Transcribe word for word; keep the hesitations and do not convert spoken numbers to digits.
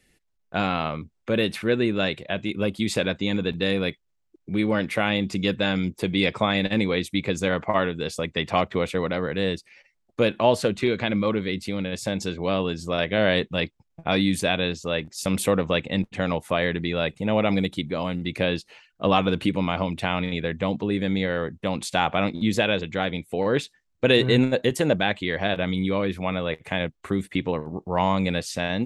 Um, but it's really like at the, like you said, at the end of the day, like we weren't trying to get them to be a client anyways, because they're a part of this, like they talk to us or whatever it is. But also too, it kind of motivates you in a sense as well, is like, all right, like I'll use that as like some sort of like internal fire to be like, you know what, I'm going to keep going, because a lot of the people in my hometown either don't believe in me or don't stop. I don't use that as a driving force, but it, mm-hmm. in the, it's in the back of your head. I mean, you always want to like kind of prove people are wrong in a sense.